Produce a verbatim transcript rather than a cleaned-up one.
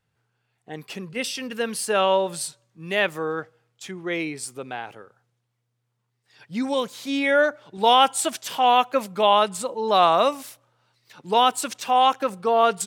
and conditioned themselves never to raise the matter. You will hear lots of talk of God's love, lots of talk of God's